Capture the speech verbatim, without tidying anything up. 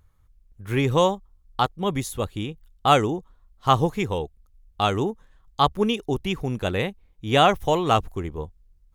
দৃঢ়, আত্মবিশ্বাসী আৰু সাহসী হওক, আৰু আপুনি অতি সোনকালে ইয়াৰ ফল লাভ কৰিব।